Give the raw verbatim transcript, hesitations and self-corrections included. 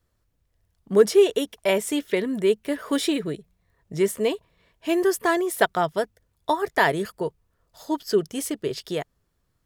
مجھے ایک ایسی فلم دیکھ کر خوشی ہوئی جس نے ہندوستانی ثقافت اور تاریخ کو خوبصورتی سے پیش کیا۔